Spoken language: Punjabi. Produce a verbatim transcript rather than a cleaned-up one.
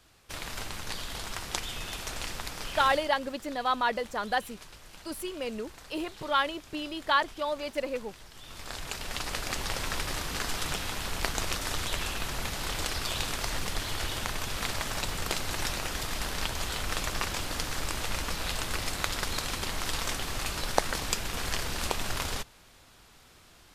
ਕਾਲੇ ਰੰਗ ਵਿੱਚ ਨਵਾਂ ਮਾਡਲ ਚਾਹੁੰਦਾ ਸੀ। ਤੁਸੀਂ ਮੈਨੂੰ ਇਹ ਪੁਰਾਣੀ ਪੀਲੀ ਕਾਰ ਕਿਉਂ ਵੇਚ ਰਹੇ ਹੋ?